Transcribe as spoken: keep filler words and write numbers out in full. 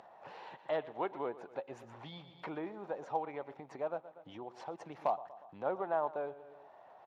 Ed Woodward, that is the glue that is holding everything together. You're totally fucked. No Ronaldo,